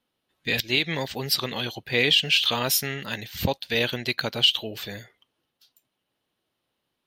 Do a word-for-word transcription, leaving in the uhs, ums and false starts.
Wir erleben auf unseren europäischen Straßen eine fortwährende Katastrophe.